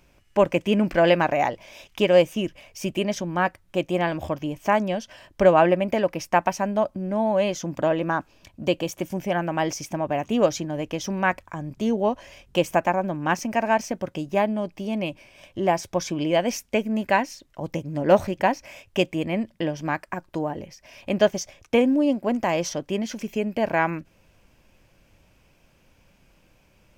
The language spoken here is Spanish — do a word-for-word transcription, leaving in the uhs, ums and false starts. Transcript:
porque tiene un problema real. Quiero decir, si tienes un Mac que tiene a lo mejor diez años, probablemente lo que está pasando no es un problema de que esté funcionando mal el sistema operativo, sino de que es un Mac antiguo que está tardando más en cargarse porque ya no tiene las posibilidades técnicas o tecnológicas que tienen los Mac actuales. Entonces, ten muy en cuenta eso, tiene suficiente RAM,